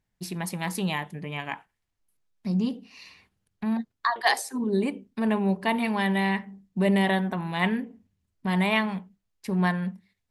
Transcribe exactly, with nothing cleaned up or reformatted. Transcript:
isi masing-masing ya tentunya Kak. Jadi mm, agak sulit menemukan yang mana beneran teman, mana yang cuman